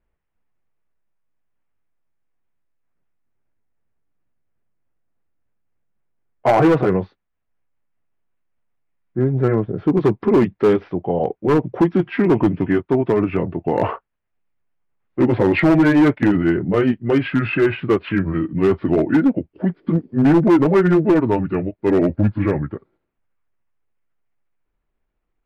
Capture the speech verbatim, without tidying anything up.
あ、あります、あります。全然ありますね。それこそプロ行ったやつとか、俺なんかこいつ中学の時やったことあるじゃんとか、それこそあの少年野球で毎、毎週試合してたチームのやつが、え、なんかこいつ見覚え、名前見覚えあるな、みたいな思ったら、こいつじゃん、みたいな。